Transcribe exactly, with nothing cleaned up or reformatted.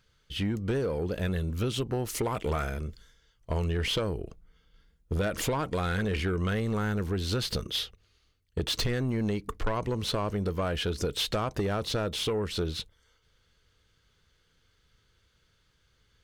You build an invisible flot line on your soul. That flot line is your main line of resistance. It's ten unique problem-solving devices that stop the outside sources